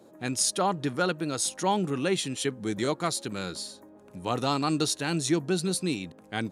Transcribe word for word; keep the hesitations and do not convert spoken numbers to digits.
and start developing a strong relationship with your customers. Vardhan understands your business need and